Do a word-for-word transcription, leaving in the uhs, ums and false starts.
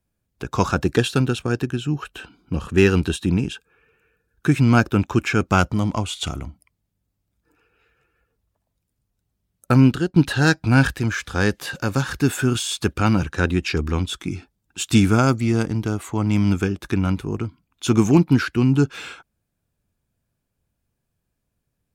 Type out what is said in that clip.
Der Koch hatte gestern das Weite gesucht, noch während des Diners. Küchenmagd und Kutscher baten um Auszahlung. Am dritten Tag nach dem Streit erwachte Fürst Stepan Arkadjitsch Jablonski, Stiwa, wie er in der vornehmen Welt genannt wurde, zur gewohnten Stunde